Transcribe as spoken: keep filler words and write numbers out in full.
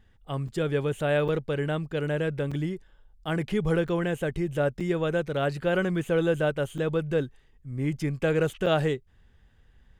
आमच्या व्यवसायावर परिणाम करणाऱ्या दंगली आणखी भडकवण्यासाठी जातीयवादात राजकारण मिसळलं जात असल्याबद्दल मी चिंताग्रस्त आहे.